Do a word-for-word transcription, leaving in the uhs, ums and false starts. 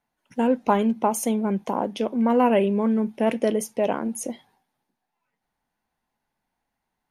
L'Alpine passa in vantaggio, ma la Raymond non perde le speranze.